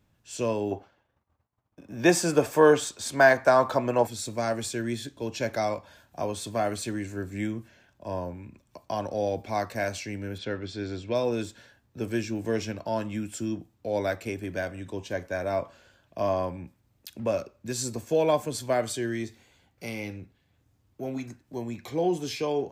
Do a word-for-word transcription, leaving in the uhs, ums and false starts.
So this is the first SmackDown coming off of Survivor Series. Go check out our Survivor Series review um, on all podcast streaming services, as well as the visual version on YouTube, all at Kayfabe Avenue. Go check that out. Um, but this is the fallout from Survivor Series, and when we when we close the show,